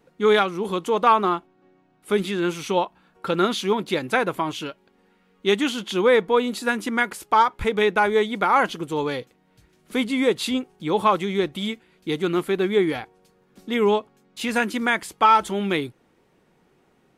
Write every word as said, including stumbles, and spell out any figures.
又要如何做到呢？分析人士说，可能使用减载的方式，也就是只为波音七三七 MAX 八配备大约一百二十个座位，飞机越轻油耗就越低，也就能飞得越远。例如七三七 MAX 八从美